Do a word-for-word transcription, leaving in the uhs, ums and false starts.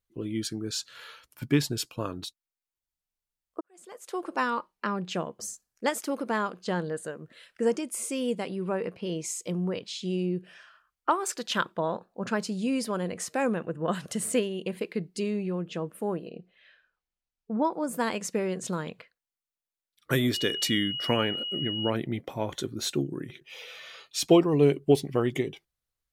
people are using this for business plans. Well, Chris, let's talk about our jobs. Let's talk about journalism, because I did see that you wrote a piece in which you asked a chatbot or tried to use one and experiment with one to see if it could do your job for you. What was that experience like? I used it to try and write me part of the story. Spoiler alert, wasn't very good.